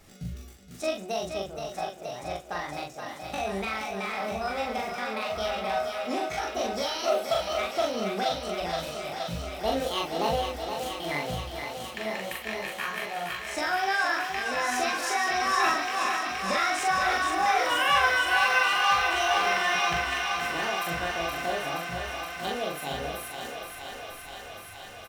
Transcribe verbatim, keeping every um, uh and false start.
Chicks dig people, chicks dig, just thought I'd mention it. Now, now a woman's gonna come back here and go, you cooked again? I couldn't wait to get over this. Then we add the lettuce and onion. Show it off! Chef, show it off! John, show it off! Now let's incorporate the basil. Henry would say this.